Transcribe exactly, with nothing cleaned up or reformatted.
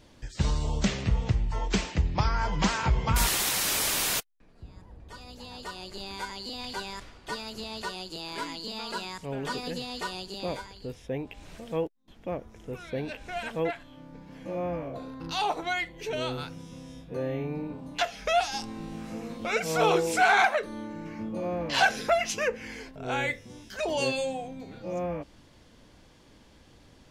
Oh, look at this. Fuck the sink. Oh, fuck the sink. Oh, fuck. Oh my god! The sink. It's oh, so sad! Fuck. I close.